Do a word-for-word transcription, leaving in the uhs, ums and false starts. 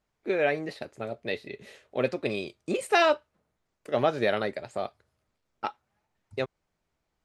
僕 ライン でしか繋がってないし、俺特にインスタとかマジでやらないからさ。あ、いや